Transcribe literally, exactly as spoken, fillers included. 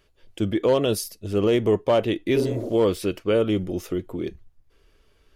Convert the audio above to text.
To be honest, the Labour Party isn't worth that valuable three quid.